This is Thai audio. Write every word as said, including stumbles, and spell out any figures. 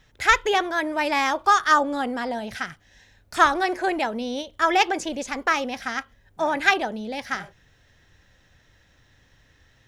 ถ้าเตรียมเงินไว้แล้วก็เอาเงินมาเลยค่ะขอเงินคืนเดี๋ยวนี้เอาเลขบัญชีดิฉันไปไหมคะโอนให้เดี๋ยวนี้เลยค่ะ